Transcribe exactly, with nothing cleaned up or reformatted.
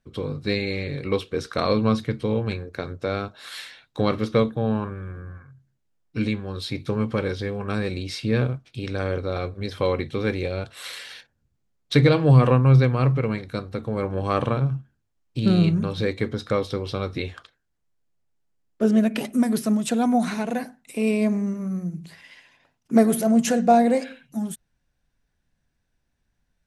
todo de los pescados más que todo, me encanta comer pescado con limoncito, me parece una delicia y la verdad mis favoritos sería, sé que la mojarra no es de mar, pero me encanta comer mojarra y Mm. no sé qué pescados te gustan a ti. Pues mira que me gusta mucho la mojarra, em, me gusta mucho el bagre, un